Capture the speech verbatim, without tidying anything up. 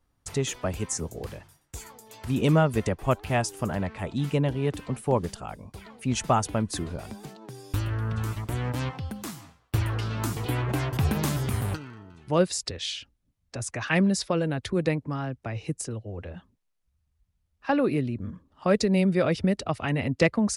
bei Hitzelrode. Wie immer wird der Podcast von einer K I generiert und vorgetragen. Viel Spaß beim Zuhören. Wolfstisch, das geheimnisvolle Naturdenkmal bei Hitzelrode. Hallo ihr Lieben, heute nehmen wir euch mit auf eine Entdeckungsreise